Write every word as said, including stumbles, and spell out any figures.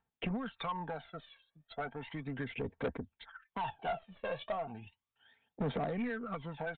Gewusst haben, dass es zwei verschiedene Geschlechter gibt. Ah, das ist erstaunlich. Das eine, also das heißt